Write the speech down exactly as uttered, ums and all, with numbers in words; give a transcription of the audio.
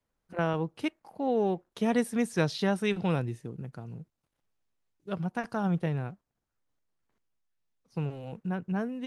だから僕結構ケアレスミスはしやすい方なんですよ。なんかあの、うわまたかみたいな、その、な、なんで